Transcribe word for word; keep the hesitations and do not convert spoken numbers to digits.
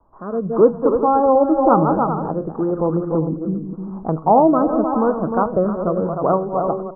Had a good supply all the summer, added agreeable Mister Wheaton, and all my customers have got their cellars well stocked.